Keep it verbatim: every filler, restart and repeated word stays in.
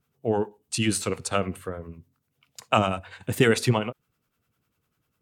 or to use sort of a term from uh, a theorist who might not